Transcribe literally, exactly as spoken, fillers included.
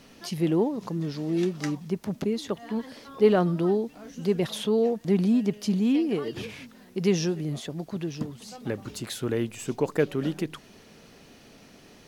petits vélos comme jouets, des, des poupées surtout, des landaus, des berceaux, des lits, des petits lits et, et des jeux bien sûr, beaucoup de jeux aussi. La boutique Soleil du Secours catholique est tout.